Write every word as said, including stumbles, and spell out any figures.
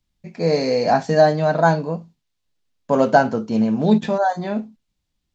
que hace daño a rango, por lo tanto tiene mucho daño